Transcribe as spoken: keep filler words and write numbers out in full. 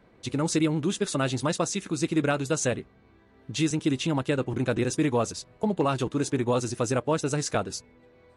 de que não seria um dos personagens mais pacíficos e equilibrados da série. Dizem que ele tinha uma queda por brincadeiras perigosas, como pular de alturas perigosas e fazer apostas arriscadas.